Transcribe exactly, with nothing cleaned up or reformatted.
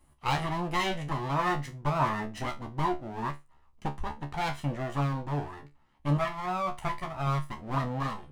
I had engaged a large barge at the boat wharf to put the passengers on board, and they were all taken off at one load.